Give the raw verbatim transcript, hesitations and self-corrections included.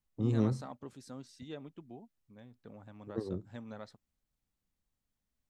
Em Uhum. relação à profissão em si, é muito boa, né? Tem uma remuneração, Uhum. remuneração